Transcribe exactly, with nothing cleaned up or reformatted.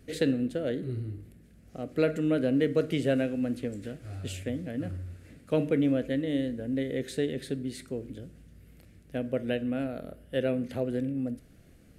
section हुन्छ है प्लाटुनमा झन्डै बत्तीस जनाको मान्छे हुन्छ स्ट्रेङ्थ हैन कम्पनीमा चाहिँ नि झन्डै एक सय एक सय बीस को हुन्छ त्यहाँ बटलाइनमा एराउन्ड थाउजन्ड मान्छे